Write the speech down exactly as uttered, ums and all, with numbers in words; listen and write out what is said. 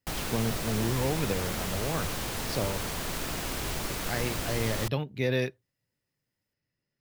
when, when we were over there on the war. So I, I I don't get it.